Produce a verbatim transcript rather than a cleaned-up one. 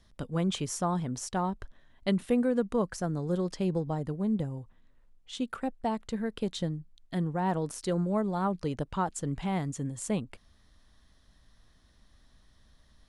But when she saw him stop and finger the books on the little table by the window, she crept back to her kitchen and rattled still more loudly the pots and pans in the sink.